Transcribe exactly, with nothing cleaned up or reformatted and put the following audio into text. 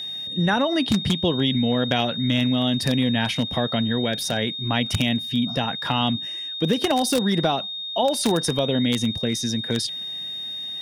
Not only can people read more about Manuel Antonio National Park on your website, my tan feet dot com, but they can also read about all sorts of other amazing places in Costa